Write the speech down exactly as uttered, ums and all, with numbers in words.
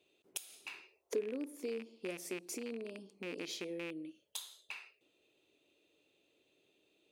Thuluthi ya sitini ni ishirini.